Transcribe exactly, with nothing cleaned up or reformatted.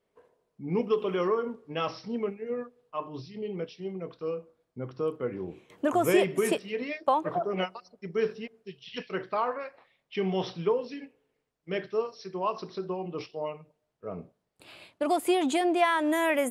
nuk do tolerojmë në asnjë mënyrë abuzimin me çmimin në këtë në këtë periudhë. Dhe i bëj thirrje, përfiton nga rasti i bëj thirrje të gjithë tregtarëve që mos lozin me këtë situatë sepse do ndëshkohen rënd. Ndërkohë, si është gjendja në